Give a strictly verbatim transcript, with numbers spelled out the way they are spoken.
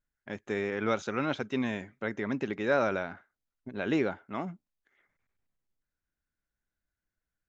Este, el Barcelona ya tiene prácticamente liquidada la, la liga, ¿no?